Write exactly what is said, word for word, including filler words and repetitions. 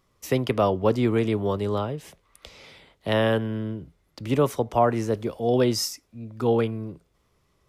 think about what do you really want in life. And the beautiful part is that you're always going